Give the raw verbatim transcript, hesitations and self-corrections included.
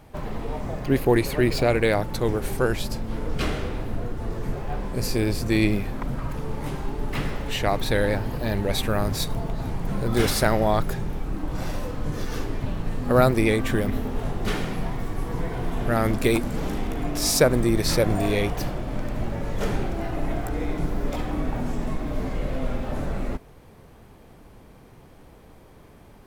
three forty-three, Saturday, October first. This is the shops area and restaurants. I'll do a sound walk around the atrium, around gate seventy to seventy-eight.